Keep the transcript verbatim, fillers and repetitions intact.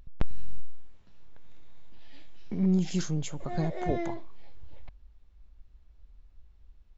не вижу ничего какая попа